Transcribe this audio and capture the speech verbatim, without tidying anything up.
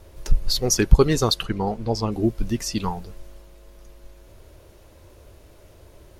sont ses premiers instruments dans un groupe Dixieland.